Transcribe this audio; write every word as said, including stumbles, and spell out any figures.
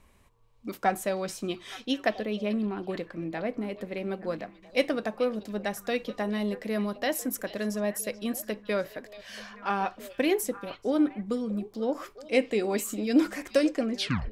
в конце осени, и которые я не могу рекомендовать на это время года. Это вот такой вот водостойкий тональный крем от Essence, который называется Insta Perfect. А, в принципе, он был неплох этой осенью, но как только начал